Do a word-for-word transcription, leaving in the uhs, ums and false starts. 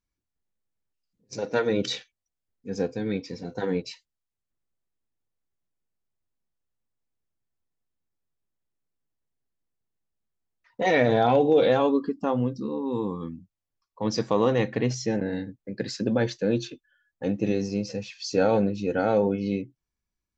Exatamente. Exatamente, exatamente. É, é algo, é algo que está muito, como você falou, né, crescendo, né? Tem crescido bastante a inteligência artificial no geral. Hoje